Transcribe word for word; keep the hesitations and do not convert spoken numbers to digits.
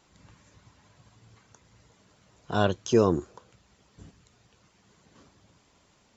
артем